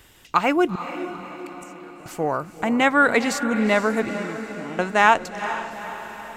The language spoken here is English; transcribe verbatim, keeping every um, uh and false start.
I would before. I never, I just would never have of that.